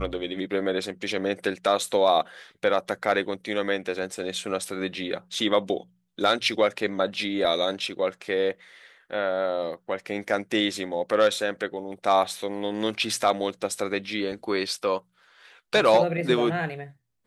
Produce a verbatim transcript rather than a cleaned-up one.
dove devi premere semplicemente il tasto A per attaccare continuamente senza nessuna strategia. Sì, vabbè, lanci qualche magia, lanci qualche, eh, qualche incantesimo, però è sempre con un tasto, non, non ci sta molta strategia in questo. È stata Però presa da devo, un anime.